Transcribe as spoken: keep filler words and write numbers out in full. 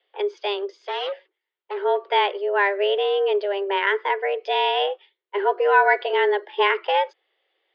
and staying safe. I hope that you are reading and doing math every day. I hope you are working on the packets.